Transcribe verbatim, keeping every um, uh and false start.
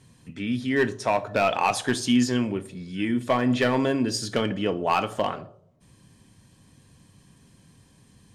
be here to talk about Oscar season with you fine gentlemen. This is going to be a lot of fun.